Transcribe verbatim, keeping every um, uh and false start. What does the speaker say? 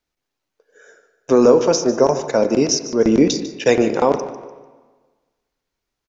The loafers and golf caddies were used to hanging out.